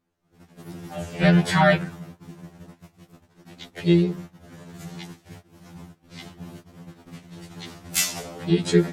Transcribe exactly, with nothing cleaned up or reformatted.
M type P E to